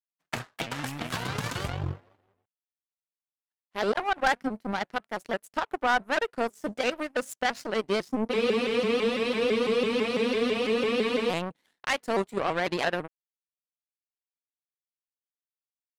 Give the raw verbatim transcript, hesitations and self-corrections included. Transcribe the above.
Hello and welcome to my podcast. Let's talk about verticals today with a special edition. I told you already, I don't